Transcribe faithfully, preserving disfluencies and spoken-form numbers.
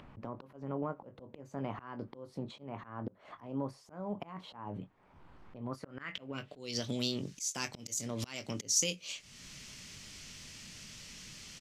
Então eu tô fazendo alguma coisa, tô pensando errado, tô sentindo errado. A emoção é a chave. Emocionar que alguma coisa ruim está acontecendo ou vai acontecer